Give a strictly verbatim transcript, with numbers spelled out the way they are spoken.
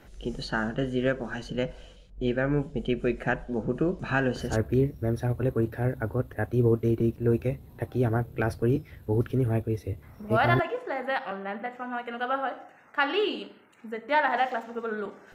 কিন্তু ছাৰহঁতে যিদৰে পঢ়াইছিলে এইবাৰ মোৰ মেট্ৰিক পৰীক্ষাত বহুতো ভাল হৈছে। আৰ পিৰ মেম ছাৰসকলে পৰীক্ষাৰ আগত ৰাতি বহুত দেৰি দেৰিলৈকে থাকি আমাক ক্লাছ কৰি বহুতখিনি সহায় কৰিছে। ভয় এটা লাগিছিলে যে অনলাইন প্লেটফৰ্ম হয় কেনেকুৱা বা হয়, খালি যেতিয়া লাহে লাহে ক্লাছ কৰিব ল'লোঁ